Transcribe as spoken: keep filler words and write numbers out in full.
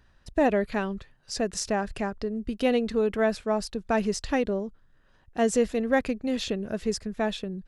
"It's better, Count," said the staff captain, beginning to address Rostóv by his title, as if in recognition of his confession.